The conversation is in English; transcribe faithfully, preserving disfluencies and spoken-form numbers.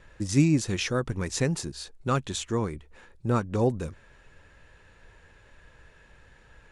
Disease has sharpened my senses, not destroyed, not dulled them.